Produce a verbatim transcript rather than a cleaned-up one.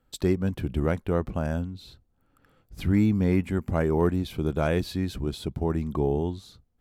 statement to direct our plans, three major priorities for the diocese with supporting goals,